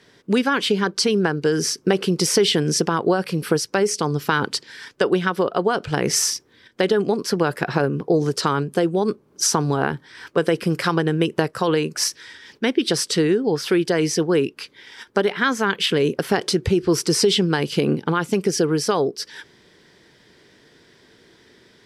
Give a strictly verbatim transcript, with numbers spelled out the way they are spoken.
We've actually had team members making decisions about working for us based on the fact that we have a, a workplace. They don't want to work at home all the time. They want somewhere where they can come in and meet their colleagues, maybe just two or three days a week. But it has actually affected people's decision making. And I think as a result,